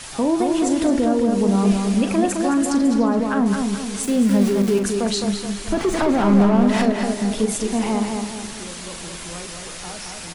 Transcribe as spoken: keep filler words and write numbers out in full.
Holding his little girl with one arm, Nicholas glanced at his wife and, seeing her guilty expression, put his other arm around her and kissed her hair.